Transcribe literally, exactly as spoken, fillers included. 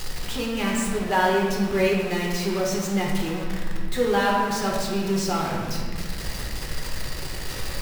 King asked the valiant and brave knight who was his nephew to allow himself to be disarmed.